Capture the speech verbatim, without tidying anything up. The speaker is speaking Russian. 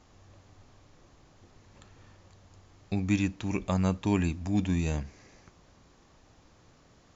убери тур анатолий буду я